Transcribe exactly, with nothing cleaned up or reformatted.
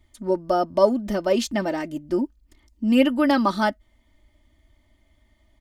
ಒಬ್ಬ ಬೌದ್ಧ ವೈಷ್ಣವರಾಗಿದ್ದು, ನಿರ್ಗುಣ ಮಹಾತ್ಮ